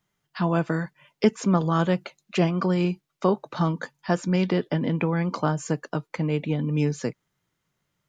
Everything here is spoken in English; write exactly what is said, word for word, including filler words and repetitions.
However, its melodic, jangly folk-punk has made it an enduring classic of Canadian music.